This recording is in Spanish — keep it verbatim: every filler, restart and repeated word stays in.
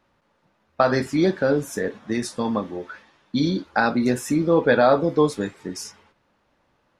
Padecía cáncer de estómago y había sido operado dos veces.